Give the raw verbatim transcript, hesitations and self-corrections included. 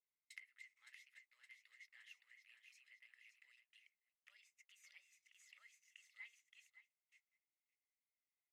Ystävykset marssivat toinen toistaan suunnilleen vesivätäköiden poikki. Roistkis, räiskis, roistkis, räiskis.